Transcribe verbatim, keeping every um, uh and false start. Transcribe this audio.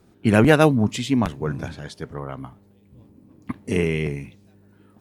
Y le había dado muchísimas vueltas a este programa. Eh,